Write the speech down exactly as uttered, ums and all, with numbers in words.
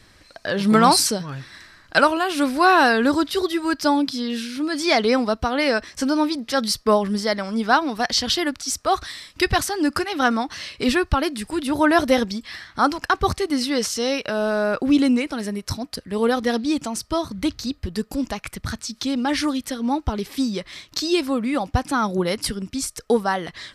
Je me lance. Ouais. Alors là, je vois le retour du beau temps. Qui, je me dis, allez, on va parler... Euh, ça me donne envie de faire du sport. Je me dis, allez, on y va. On va chercher le petit sport que personne ne connaît vraiment. Et je parlais du coup du roller derby. Hein, donc, importé des U S A, euh, où il est né dans les années trente, le roller derby est un sport d'équipe, de contact, pratiqué majoritairement par les filles, qui évoluent en patin à roulettes sur une piste ovale.